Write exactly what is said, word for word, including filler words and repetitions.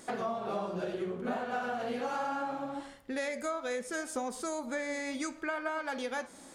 Les gorées se sont sauvés, youpla la la lirette.